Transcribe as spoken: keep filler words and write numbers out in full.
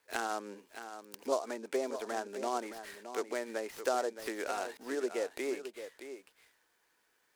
Um, um, well, I mean, the band was around in the nineties, but when they started to uh, really get big,